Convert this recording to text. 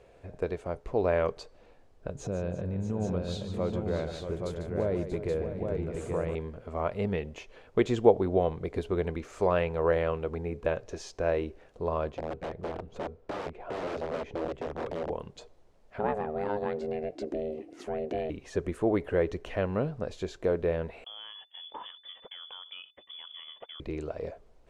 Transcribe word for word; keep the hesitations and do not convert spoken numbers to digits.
that if I pull out, that's a, an enormous photograph that's way bigger than the frame of our image, which is what we want because we're going to be flying around and we need that to stay large in the background. So big high resolution image is what you want. However, we are going to need it to be three D. So before we create a camera, let's just go down here. three D layer.